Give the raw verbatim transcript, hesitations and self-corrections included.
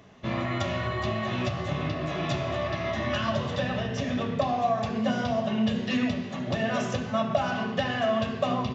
I was traveling to the bar with nothing to do when I set my bottle down and bumped.